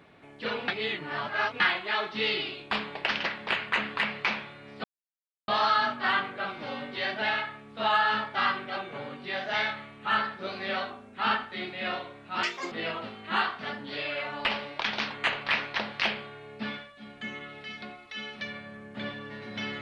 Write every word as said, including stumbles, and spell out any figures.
Chung im hợp tác ngại nhau chi. Xóa tan căm thù chia rẽ, xóa tan căm thù chia rẽ. Hát thương yêu, hát tình yêu, hát yêu, hát thật nhiều.